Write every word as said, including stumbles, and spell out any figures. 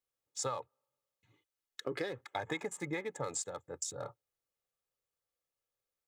So, Okay. I think it's the Gigaton stuff that's, uh